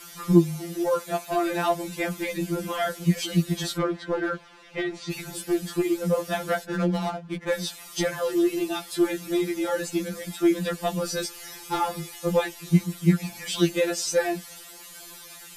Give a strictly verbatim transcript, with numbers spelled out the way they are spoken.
who worked on an album campaign and you admire. Usually you can just go to Twitter and see who's been tweeting about that record a lot, because generally leading up to it, maybe the artist even retweeted their publicist. Um, but you, you can usually get a sense